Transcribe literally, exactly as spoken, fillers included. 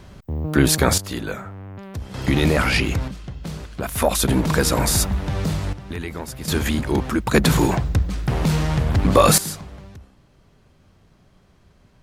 Plus qu'un style, une énergie, la force d'une présence, l'élégance qui se vit au plus près de vous. Boss.